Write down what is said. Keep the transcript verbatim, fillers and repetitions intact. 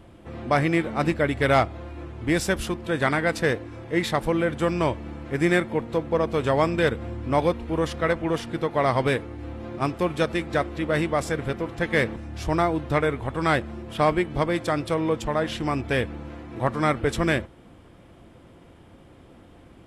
বাহিনীর আধিকারিকেরা। বিএসএফ সূত্রে জানা গেছে, এই সাফল্যের জন্য এদিনের কর্তব্যরত জওয়ানদের নগদ পুরস্কারে পুরস্কৃত করা হবে। আন্তর্জাতিক যাত্রীবাহী বাসের ভেতর থেকে সোনা উদ্ধারের ঘটনায় স্বাভাবিকভাবেই চাঞ্চল্য ছড়ায় সীমান্তে। ঘটনার পেছনে